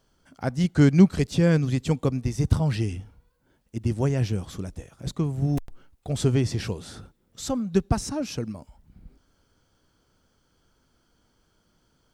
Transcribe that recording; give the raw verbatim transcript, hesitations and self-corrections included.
a dit que nous, chrétiens, nous étions comme des étrangers et des voyageurs sous la terre. Est-ce que vous concevez ces choses? Nous sommes de passage seulement.